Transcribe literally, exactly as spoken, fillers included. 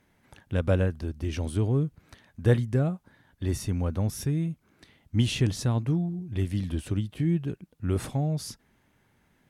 La ballade des gens heureux, Dalida, Laissez-moi danser, Michel Sardou, Les villes de solitude, Le France,